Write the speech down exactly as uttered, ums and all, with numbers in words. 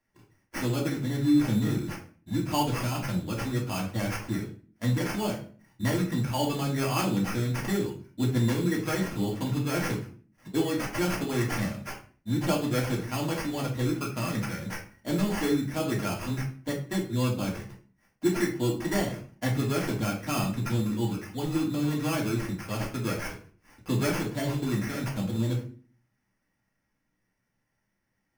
Celebrity interviews and news. You call the shots on what's in your podcast too. And guess what? Now you can call them on your auto insurance too, with the Know Your Price tool from Progressive. It works just the way it sounds. You tell Progressive how much you want to pay for car insurance, and they'll show you coverage options that fit your budget. Get your quote today at Progressive dot com to join the over twenty-eight million drivers who trust Progressive. Progressive Casualty Insurance Company.